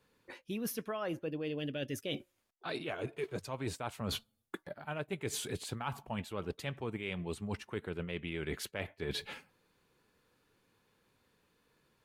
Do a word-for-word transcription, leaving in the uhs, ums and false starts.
he was surprised by the way they went about this game. Uh, yeah, it, it's obvious that from us. And I think it's it's to Matt's point as well. The tempo of the game was much quicker than maybe you'd expected.